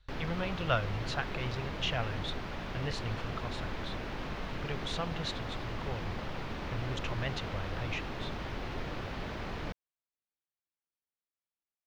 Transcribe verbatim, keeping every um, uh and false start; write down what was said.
He remained alone and sat gazing at the shallows and listening for the Cossacks, but it was some distance to the cordon, and he was tormented by impatience.